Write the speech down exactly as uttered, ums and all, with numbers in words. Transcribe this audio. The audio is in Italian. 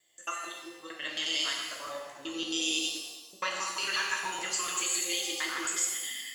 quindi